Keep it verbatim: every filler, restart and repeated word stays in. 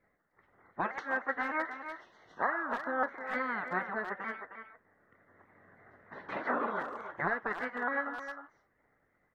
What are you doing for dinner? Oh, of course, yeah. What are you doing for dinner? Potato oil. You want potato oil?